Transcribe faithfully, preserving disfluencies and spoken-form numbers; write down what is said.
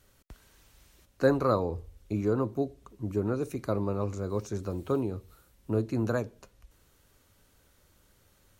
Tens raó, i jo no puc, jo no he de ficar-me en els negocis d'Antonio, no hi tinc dret.